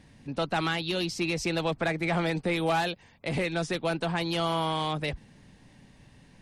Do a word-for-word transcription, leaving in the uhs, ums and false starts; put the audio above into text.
Tamayo y sigue siendo pues prácticamente igual, eh, no sé cuántos años después.